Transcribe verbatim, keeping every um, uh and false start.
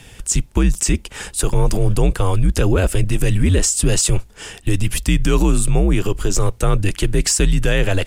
politiques se rendront donc en Outaouais afin d'évaluer la situation. Le député de Rosemont et représentant de Québec solidaire à la